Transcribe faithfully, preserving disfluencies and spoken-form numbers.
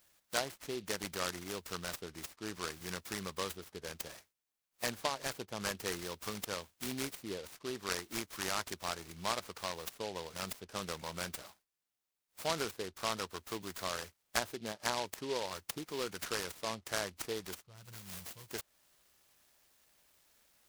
Dice que dedicar il permesso di scrivere una prima voce scadente. En fa esattamente il punto, inizia a scrivere e preoccupati di modificarlo solo in un secondo momento. Quando sei pronto per pubblicare, assigna al tuo articolo de creazione tag che descrivono un focus